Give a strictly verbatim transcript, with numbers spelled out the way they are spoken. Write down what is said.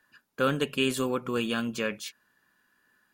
turned the case over to a young judge.